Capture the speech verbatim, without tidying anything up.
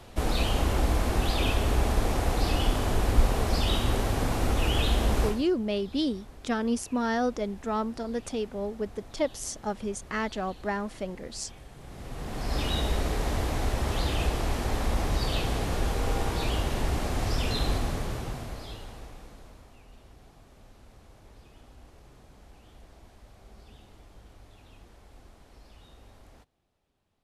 For you, maybe. Johnny smiled and drummed on the table with the tips of his agile brown fingers.